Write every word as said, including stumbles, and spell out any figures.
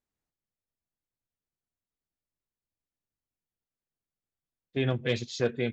Sì, non penso ci sia tempo.